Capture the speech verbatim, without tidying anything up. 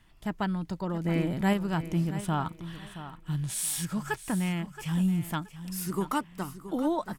キャパのところでライブがあってんけどさ、あのすごかったね。キャインさんすごかった。お